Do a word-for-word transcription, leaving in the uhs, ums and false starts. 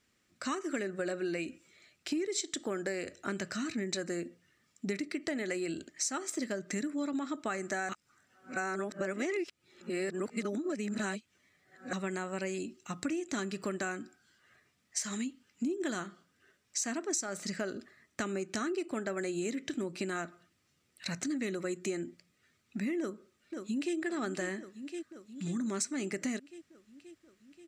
காதுகளில் விழவில்லை. கீறிச்சிட்டு கொண்டு அந்த கார் நின்றது. திடுக்கிட்ட நிலையில் சாஸ்திரிகள் தெருவோரமாக பாய்ந்தார். அவன் அவரை அப்படியே தாங்கிக் கொண்டான். சாமி, நீங்களா? சரப சாஸ்திரிகள் தம்மை தாங்கிக் கொண்டவனை ஏறிட்டு நோக்கினார். ரத்னவேலு வைத்தியன். வேலு, இங்கே எங்கடா வந்த? மூணு மாசமா இங்கத்தான் இருக்கு.